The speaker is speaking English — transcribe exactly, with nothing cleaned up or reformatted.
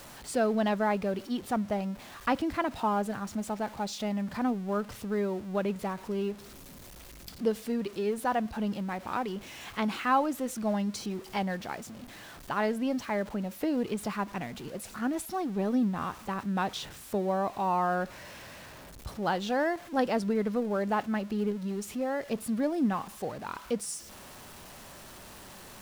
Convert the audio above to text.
So whenever I go to eat something, I can kind of pause and ask myself that question and kind of work through what exactly the food is that I'm putting in my body and how is this going to energize me. That is the entire point of food, is to have energy. It's honestly really not that much for our pleasure. Like, as weird of a word that might be to use here, it's really not for that. It's